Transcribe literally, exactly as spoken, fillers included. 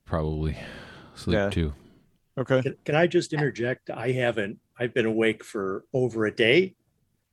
probably sleep yeah. too. Okay. Can, can I just interject? I haven't, I've been awake for over a day